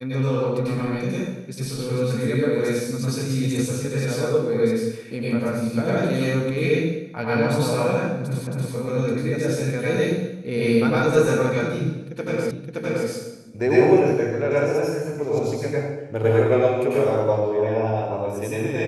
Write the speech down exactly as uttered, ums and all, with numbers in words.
viendo últimamente estos juegos en línea, pues no sé si estás interesado pues, en participar. Quiero que hagamos ahora nuestro, nuestro juego de trivia acerca de eh, bandas de rock latino. ¿Qué te parece? ¿Qué te parece? De Hugo, de espectacular, ¿sabes? Este tipo de música me recuerda mucho a cuando era adolescente.